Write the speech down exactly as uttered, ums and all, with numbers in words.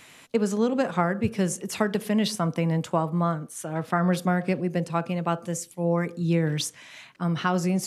It was a little bit hard because it's hard to finish something in twelve months. Our farmers market, we've been talking about this for years. Um, housing